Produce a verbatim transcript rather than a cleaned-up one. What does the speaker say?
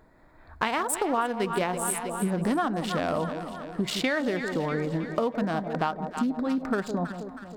I ask a lot of the guests who have been on the show, who share their stories and open up about deeply personal